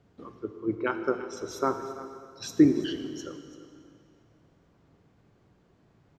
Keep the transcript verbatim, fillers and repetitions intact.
of the Brigata Sassari distinguishing itself.